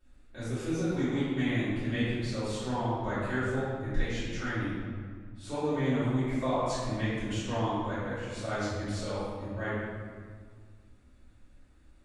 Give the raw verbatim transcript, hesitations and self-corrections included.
As the physically weak man can make himself strong by careful and patient training, so the man of weak thoughts can make them strong by exercising himself in right